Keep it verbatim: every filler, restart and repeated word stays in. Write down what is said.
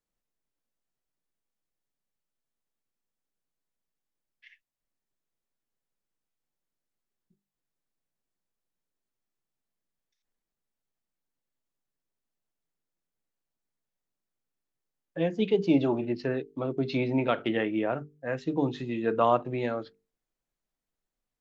ऐसी क्या चीज होगी जिससे मतलब कोई चीज नहीं काटी जाएगी यार? ऐसी कौन सी चीज है, दांत भी है उसके?